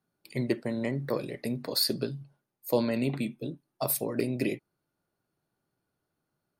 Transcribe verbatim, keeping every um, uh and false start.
Independent toileting possible for many people, affording greater